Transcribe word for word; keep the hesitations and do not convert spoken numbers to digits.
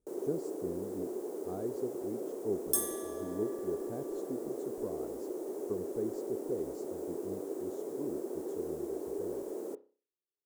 Just then the eyes of H opened, and he looked with half-stupid surprise from face to face of the anxious group that surrounded the bed.